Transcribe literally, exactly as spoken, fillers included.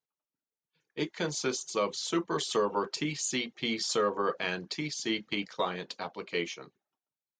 It consists of SuperServer, T C P Server and T C P Client application.